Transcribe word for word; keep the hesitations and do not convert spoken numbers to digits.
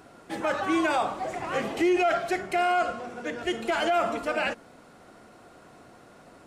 فينا الكيلو السكر ب ثلاثة آلاف وسبعمية